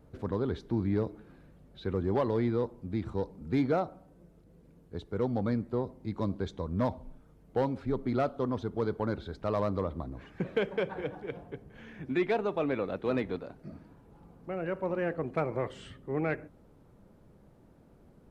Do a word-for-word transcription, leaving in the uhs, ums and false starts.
Foro del estudio, se lo llevó al oído, dijo, diga, esperó un momento y contestó, no, Poncio Pilato no se puede poner, se está lavando las manos. Ricardo Palmerola, tu anécdota. Bueno, yo podría contar dos. Una